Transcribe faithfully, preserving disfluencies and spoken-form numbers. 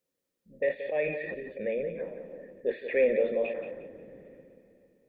Despite its name, the strain does not